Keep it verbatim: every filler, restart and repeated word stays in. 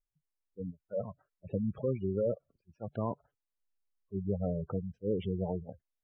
C'est mon frère. Ma famille proche, déjà, c'est certain. Je veux dire, euh, comme ça, je les regrette.